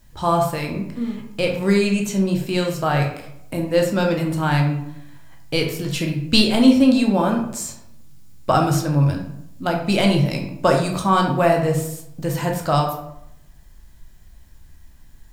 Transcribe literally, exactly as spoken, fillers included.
passing, mm. it really to me feels like in this moment in time, it's literally be anything you want, but a Muslim woman. Like be anything, but you can't wear this this headscarf.